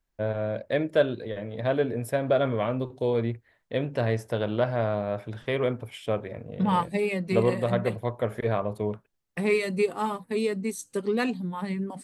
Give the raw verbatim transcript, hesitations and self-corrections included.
آه، امتى ال- يعني هل الانسان بقى لما يبقى عنده القوة دي امتى هيستغلها في الخير وامتى في الشر ما يعني؟ هي ده دي برضه حاجة بفكر فيها على طول. هي دي اه هي دي استغلالها. ما هي